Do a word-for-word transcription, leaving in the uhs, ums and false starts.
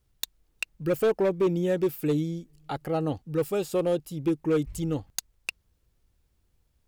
Blɔfɛ klɔ be nia be flɛi akra nɔ. Blɔfɛ sɔnɔ ti be klɔ iti nɔ.